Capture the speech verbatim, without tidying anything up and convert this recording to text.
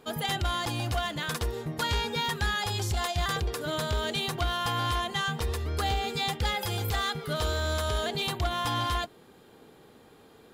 Sema ni Bwana kwenye maisha yako, ni Bwana kwenye kazi zako, ni Bwana.